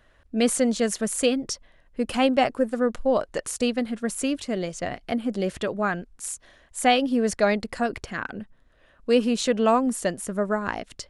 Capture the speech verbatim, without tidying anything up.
Messengers were sent, who came back with the report that Stephen had received her letter and had left at once, saying he was going to Coketown, where he should long since have arrived.